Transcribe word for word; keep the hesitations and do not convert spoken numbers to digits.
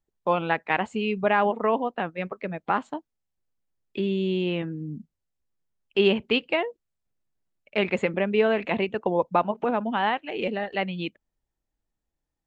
con la cara así bravo rojo también porque me pasa. Y, mm, y sticker, el que siempre envío del carrito, como vamos pues vamos a darle, y es la, la niñita.